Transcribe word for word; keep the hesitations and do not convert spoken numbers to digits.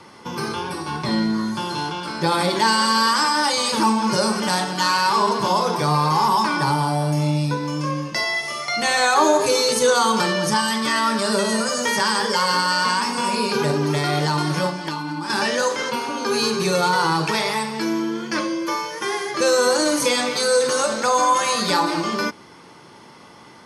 Trời đã không thương nên nào khổ trọn đời. Nếu khi xưa mình xa nhau như xa lạ, đừng để lòng rung động lúc vừa quen. Cứ xem như nước đôi dòng